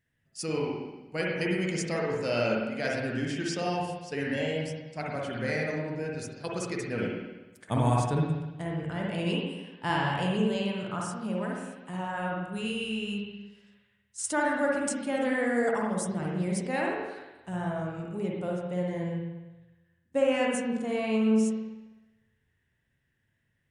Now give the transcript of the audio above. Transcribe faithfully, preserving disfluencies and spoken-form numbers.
So wait, maybe we can start with uh, you guys introduce yourself, say your names, talk about your band a little bit, just help us get to know you. I'm Austin. And I'm Amy. Uh, Amy Lane, Austin Hayworth. Uh, we started working together almost nine years ago. Um, we had both been in bands and things.